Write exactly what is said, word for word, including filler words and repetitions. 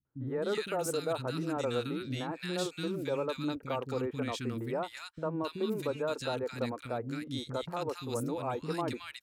ಎರಡು ಸಾವಿರದ ಹದಿನಾರರಲ್ಲಿ national film development corporation of India ತಮ್ಮ ಫಿಲ್ಮ್ ಬಜಾರ್ ಕಾರ್ಯಕ್ರಮಕ್ಕಾಗಿ ಈ ಕಥಾವಸ್ತುವನ್ನು ಆಯ್ಕೆ ಮಾಡಿತು.